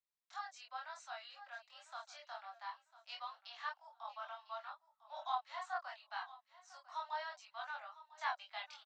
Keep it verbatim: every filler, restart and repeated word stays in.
ଜୀବନଶୈଳୀ ପ୍ରତି ସଚେତନତା ଏବଂ ଏହାକୁ ଅବଲମ୍ବନ ଓ ଅଭ୍ୟାସ କରିବା ସୁଖମୟ ଜୀବନର ଚାବିକାଠି।